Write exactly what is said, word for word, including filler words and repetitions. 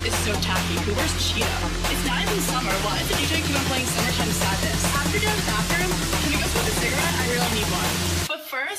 is so tacky. Who wears Cheetah? It's not even summer. Why is the D J keep on playing Summertime Sadness? After doing the bathroom, can we go smoke a cigarette? I really need one. But first,